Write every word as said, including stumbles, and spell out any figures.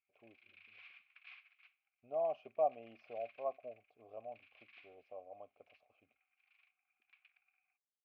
tout. Non, je sais pas, mais il se rend pas compte vraiment du truc que ça va vraiment être catastrophique.